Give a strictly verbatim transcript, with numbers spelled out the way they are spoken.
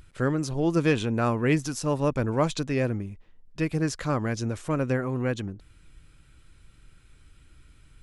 Sherman's whole division now raised itself up and rushed at the enemy, Dick and his comrades in the front of their own regiment.